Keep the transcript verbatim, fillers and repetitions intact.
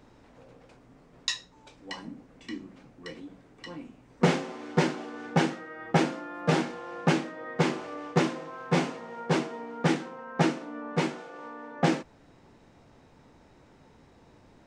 One, two, ready, play.